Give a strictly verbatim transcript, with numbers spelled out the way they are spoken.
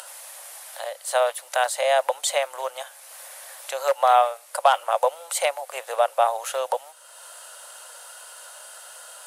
Đấy, sau chúng ta sẽ bấm xem luôn nhé. Trường hợp mà các bạn mà bấm xem không kịp thì bạn vào hồ sơ bấm